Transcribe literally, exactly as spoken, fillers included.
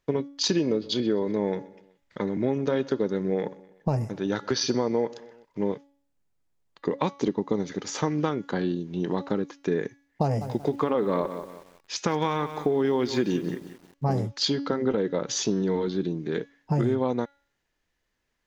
その地理の授業の、あの問題とかでも、はい。なんで屋久島の、この、これ合ってるか分かんないですけど、さん段階に分かれてて、はい。ここからが、下は広葉樹林、はあのい。中間ぐらいが針葉樹林で、はい。上はな